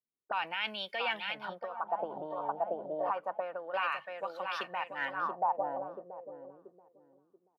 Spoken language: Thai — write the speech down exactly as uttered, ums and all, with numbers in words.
ก่อนหน้านี้ก็ยังเห็นทำตัวปกติดีใครจะไปรู้ล่ะว่าเขาคิดแบบนั้นคิดแบบนั้น